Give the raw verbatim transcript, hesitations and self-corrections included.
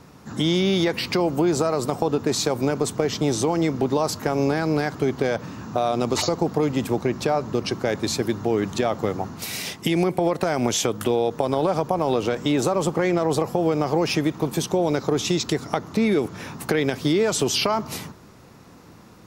І якщо ви зараз знаходитеся в небезпечній зоні, будь ласка, не нехтуйте небезпеку, пройдіть в укриття, дочекайтеся відбою. Дякуємо. І ми повертаємося до пана Олега. Пане Олеже, і зараз Україна розраховує на гроші від конфіскованих російських активів в країнах ЄС, у США.